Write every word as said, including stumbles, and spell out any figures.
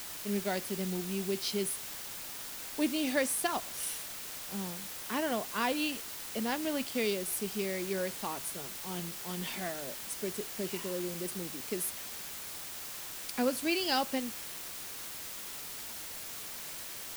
in regard to the movie, which is Whitney herself. Um, I don't know. I and I'm really curious to hear your thoughts on on, on her, particularly in this movie, because I was reading up and